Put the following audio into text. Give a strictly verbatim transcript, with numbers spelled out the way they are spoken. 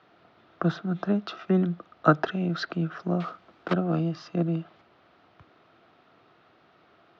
посмотреть фильм андреевский флаг первая серия